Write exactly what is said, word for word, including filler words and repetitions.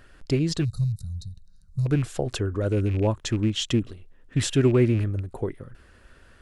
Dazed and confounded, Robin faltered rather than walked to reach Stuteley, who stood awaiting him in the courtyard.